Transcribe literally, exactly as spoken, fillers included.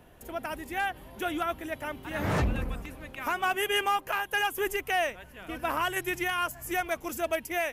तो बता दीजिए जो युवाओं के लिए काम किए हैं। पच्चीस में क्या हम अभी भी मौका है तेजस्वी जी के कि बहाली दीजिए, सीएम के कुर्सी बैठिए।